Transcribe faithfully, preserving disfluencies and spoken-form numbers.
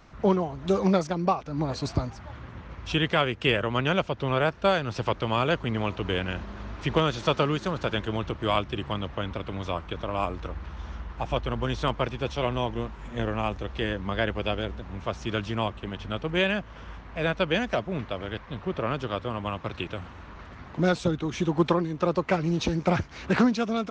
O no? Una sgambata in buona sostanza. Ci ricavi che Romagnoli ha fatto un'oretta e non si è fatto male, quindi molto bene. Fin quando c'è stato lui siamo stati anche molto più alti di quando poi è entrato Musacchio, tra l'altro. Ha fatto una buonissima partita Cialanoglu, era un altro che magari poteva avere un fastidio al ginocchio, invece è andato bene. Ed è andata bene anche la punta, perché Cutrone ha giocato una buona partita. Come al solito è uscito Cutrone, è entrato Kalinic, entra... è cominciata un'altra